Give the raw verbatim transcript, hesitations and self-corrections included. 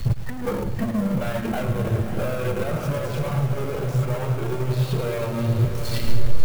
Nein, also äh, das, was ich machen würde, ist, glaube ich, ähm,